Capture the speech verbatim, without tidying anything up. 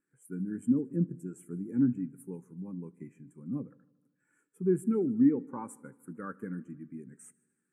then there's no impetus for the energy to flow from one location to another. So there's no real prospect for dark energy to be an ex